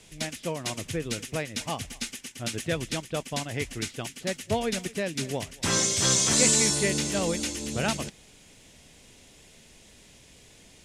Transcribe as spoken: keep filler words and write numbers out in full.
Man saw him on a fiddle and playing it hot, and the devil jumped up on a hickory stump, said, "Boy, let me tell you what. Guess you didn't know it, but I'm a